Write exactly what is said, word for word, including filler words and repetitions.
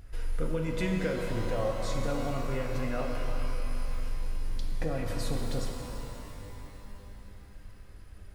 But when you do go for your darts, you don't want to be ending up going for sort of just